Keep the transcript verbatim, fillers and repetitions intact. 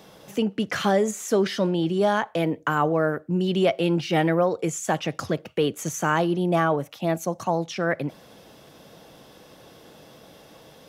I think because social media and our media in general is such a clickbait society now with cancel culture and